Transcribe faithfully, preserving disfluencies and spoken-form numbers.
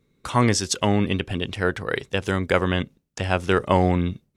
Kong is its own independent territory. They have their own government. They have their own